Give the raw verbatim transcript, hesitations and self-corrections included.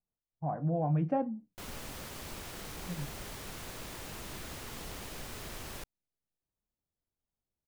Hỏi bò mấy chân.